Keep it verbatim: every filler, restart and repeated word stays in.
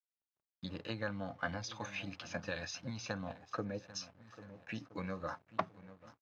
Il est également un astrophile qui s'intéresse initialement aux comètes, puis aux novas.